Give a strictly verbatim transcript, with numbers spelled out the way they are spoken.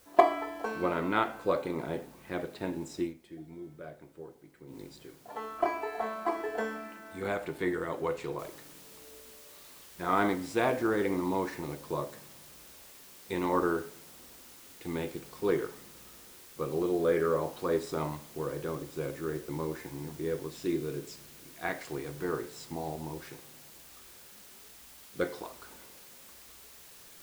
When I'm not clucking, I have a tendency to move back and forth between these two. You have to figure out what you like. Now I'm exaggerating the motion of the cluck in order to make it clear. But a little later I'll play some where I don't exaggerate the motion. You'll be able to see that it's actually a very small motion. The cluck.